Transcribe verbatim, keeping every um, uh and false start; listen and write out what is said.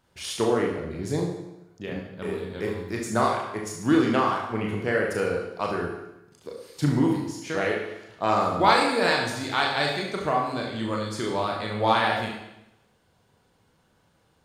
story amazing? Yeah, Emily, it, Emily. It, it's not. It's really not when you compare it to other to movies, sure. right? Um, why do you think that happens? I, I think the problem that you run into a lot, and why I think